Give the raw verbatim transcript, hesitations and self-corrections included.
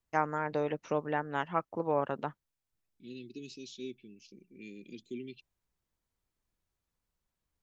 Yanlarda öyle problemler. Haklı bu arada. Aynen bir de mesela şey yapıyormuşlar. E, alkolü